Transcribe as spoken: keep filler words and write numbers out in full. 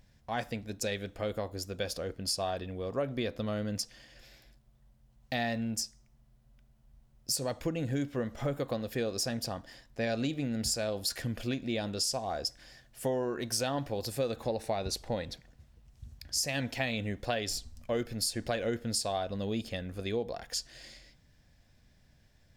I think that David Pocock is the best open side in World Rugby at the moment. And so by putting Hooper and Pocock on the field at the same time, they are leaving themselves completely undersized. For example, to further qualify this point, Sam Cane, who plays open, who played open side on the weekend for the All Blacks,